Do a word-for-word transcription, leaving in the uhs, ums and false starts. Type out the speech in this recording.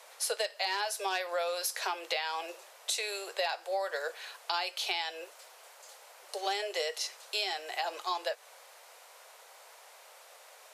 so that as my rows come down to that border, I can blend it in um, on the